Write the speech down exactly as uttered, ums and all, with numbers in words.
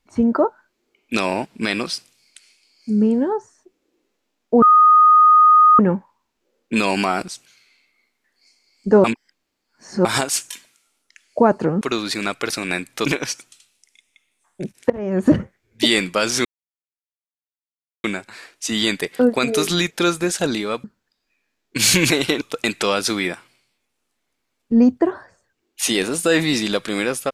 ¿Cinco? No, menos. Menos uno. No, más. Dos. Am- Más. Cuatro. Produce una persona en todas. Tres. Bien, vas una. Siguiente. ¿Cuántos Ok. litros de saliva en to- en toda su vida? ¿Litros? Sí, esa está difícil. La primera está